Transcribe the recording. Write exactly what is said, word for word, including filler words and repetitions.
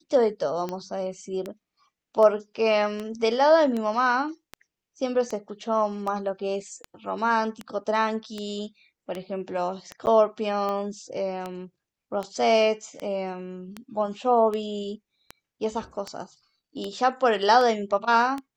poquito de todo, vamos a decir. Porque mm, del lado de mi mamá siempre se escuchó más lo que es romántico, tranqui, por ejemplo, Scorpions, em, Rosette, em, Bon Jovi y esas cosas. Y ya por el lado de mi papá